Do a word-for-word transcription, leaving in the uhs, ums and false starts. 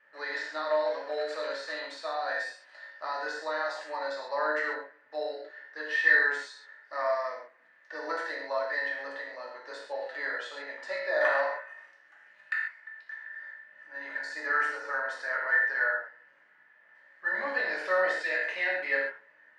At least, not all the bolts are the same size. Uh, this last one is a larger bolt that shares uh, the lifting lug, the engine lifting lug with this bolt here. So you can take that out, and then you can see there's the thermostat right there. Removing the thermostat can be a